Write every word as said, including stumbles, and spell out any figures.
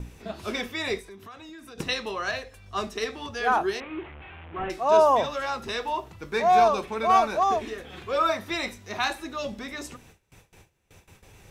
Okay, Phoenix, in front of you is a table, right? On table, there's yeah. ring. Like, oh. just feel around table. The big oh. dildo, put it oh. on it. Oh. Yeah. Wait, wait, Phoenix, it has to go biggest.